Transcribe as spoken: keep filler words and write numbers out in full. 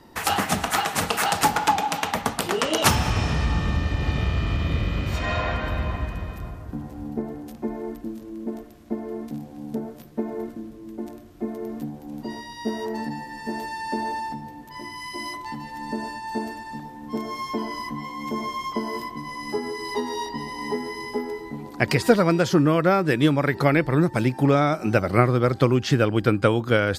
Aquesta és la banda sonora de Ennio Morricone per una pel·lícula de Bernardo Bertolucci del vuitanta-u que